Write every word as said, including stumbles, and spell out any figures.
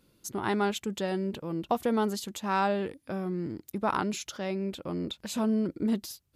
ist nur einmal Student und oft, wenn man sich total ähm, überanstrengt und schon mit